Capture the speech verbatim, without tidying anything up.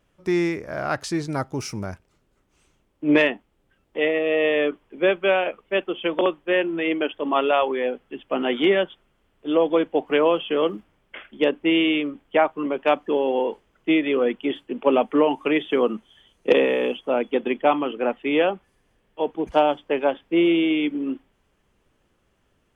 ότι αξίζει να ακούσουμε. Ναι. Ε, βέβαια φέτος εγώ δεν είμαι στο Μαλάουι της Παναγίας λόγω υποχρεώσεων, γιατί φτιάχνουμε κάποιο κτίριο εκεί στην πολλαπλών χρήσεων ε, στα κεντρικά μας γραφεία, όπου θα στεγαστεί